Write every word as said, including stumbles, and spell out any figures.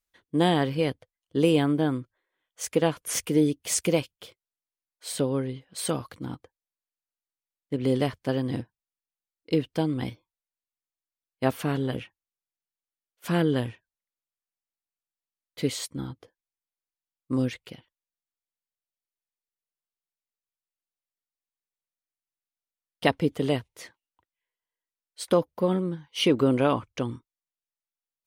Närhet, leenden, skratt, skrik, skräck, sorg, saknad. Det blir lättare nu, utan mig. Jag faller, faller. Tystnad, mörker. Kapitel ett. Stockholm tjugoarton.